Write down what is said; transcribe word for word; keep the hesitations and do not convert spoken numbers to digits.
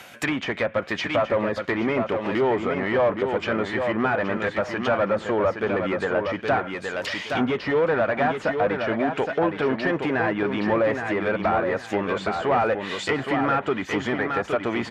Attrice che ha partecipato a un esperimento curioso a New York facendosi filmare mentre passeggiava da sola per le vie della città. In dieci ore la ragazza ha ricevuto oltre un centinaio di molestie verbali a sfondo sessuale e il filmato diffuso in rete è stato visto